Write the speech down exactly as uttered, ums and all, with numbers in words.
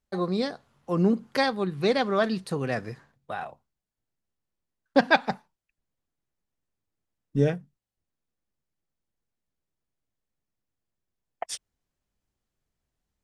la comida o nunca volver a probar el chocolate. Wow. ¿Ya?